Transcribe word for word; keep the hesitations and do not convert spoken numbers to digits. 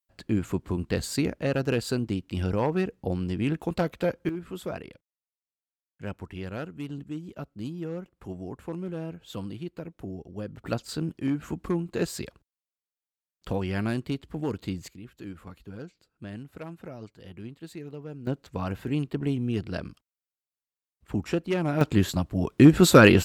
ufo punkt se är adressen dit ni hör av er om ni vill kontakta U F O Sverige. Rapporterar vill vi att ni gör på vårt formulär som ni hittar på webbplatsen ufo punkt se. Ta gärna en titt på vår tidskrift U F O-aktuellt, men framförallt är du intresserad av ämnet, varför inte bli medlem? Fortsätt gärna att lyssna på U F O Sveriges